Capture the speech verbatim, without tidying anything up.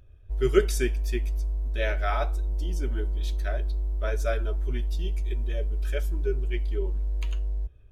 Berücksichtigt der Rat diese Möglichkeit bei seiner Politik in der betreffenden Region?